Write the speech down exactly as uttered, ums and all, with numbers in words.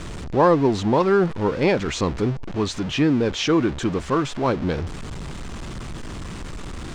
Warrigal's mother, or aunt or something, was the jinn that showed it to the first white men.